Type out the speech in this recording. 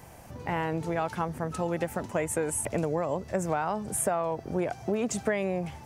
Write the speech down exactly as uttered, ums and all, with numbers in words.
and we all come from totally different places in the world as well. So we, we each bring